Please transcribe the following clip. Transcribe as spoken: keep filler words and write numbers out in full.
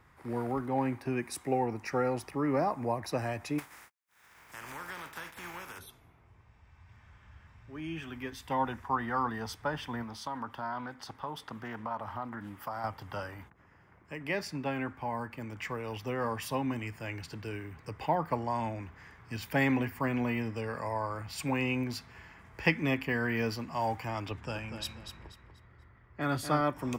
where we're going to explore the trails throughout Waxahachie. And we're going to take you with us. We usually get started pretty early, especially in the summertime. It's supposed to be about one hundred five today. At Getzendaner Park and the trails, there are so many things to do. The park alone is family friendly. There are swings, picnic areas, and all kinds of things. And aside from the